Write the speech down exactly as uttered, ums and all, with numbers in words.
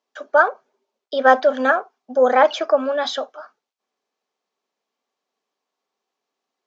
sopar i va tornar borratxo com una sopa.